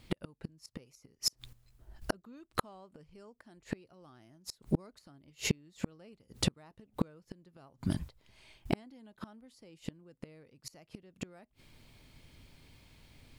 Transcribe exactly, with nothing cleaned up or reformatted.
open spaces. A group called the Hill Country Alliance works on issues related to rapid growth and development, and in a conversation with their executive director,